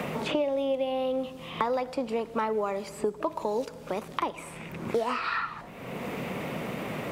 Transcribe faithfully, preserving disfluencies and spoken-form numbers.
cheerleading. I like to drink my water super cold with ice. Yeah.